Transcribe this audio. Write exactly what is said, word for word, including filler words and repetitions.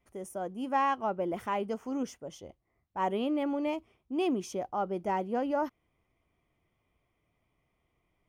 اقتصادی و قابل خرید و فروش باشه. برای نمونه نمیشه آب دریا یا